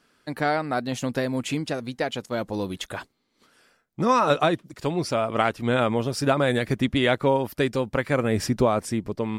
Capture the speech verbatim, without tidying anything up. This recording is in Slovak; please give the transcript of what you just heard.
Na dnešnú tému, čím ťa vytáča tvoja polovička? No a aj k tomu sa vrátime a možno si dáme aj nejaké tipy, ako v tejto prekárnej situácii potom